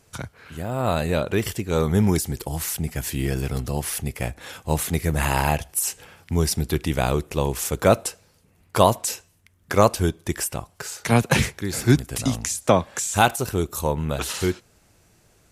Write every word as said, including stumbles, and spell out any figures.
Ja, ja, richtig. Man muss mit offenen Fühlern und offenen, offenem Herz muss man durch die Welt laufen. Gerade, gerade, gerade heute X-Tags. Gerade heute X-Tags. Herzlich willkommen. Heute